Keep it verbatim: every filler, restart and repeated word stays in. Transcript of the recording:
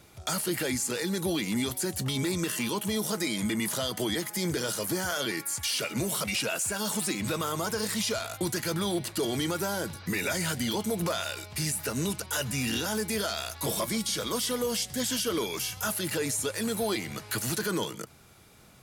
אפריקה ישראל מגורים יוצאת בימי מחירות מיוחדים במבחר פרויקטים ברחבי הארץ. שלמו חמישה עשר אחוזים למעמד הרכישה ותקבלו פטור ממדד. מלאי הדירות מוגבל, הזדמנות אדירה לדירה. כוכבית שלוש שלוש תשע שלוש. אפריקה ישראל מגורים, כפוף לתקנון.